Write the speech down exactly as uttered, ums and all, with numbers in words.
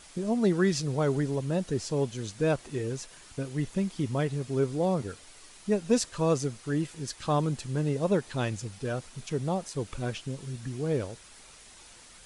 The only reason why we lament a soldier's death is that we think he might have lived longer. Yet this cause of grief is common to many other kinds of death which are not so passionately bewailed.